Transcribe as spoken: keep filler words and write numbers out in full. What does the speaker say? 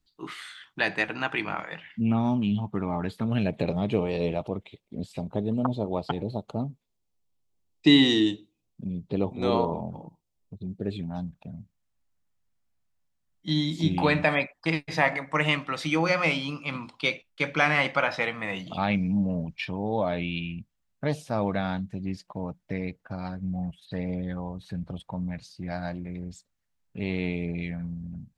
Uf, la eterna primavera. No, mijo, pero ahora estamos en la eterna llovedera porque están cayendo unos aguaceros acá. Sí, Y te lo juro, no. es impresionante. Y, y Sí, cuéntame, que, o sea, que, por ejemplo, si yo voy a Medellín, ¿en qué, qué planes hay para hacer en Medellín? hay mucho, hay restaurantes, discotecas, museos, centros comerciales, eh,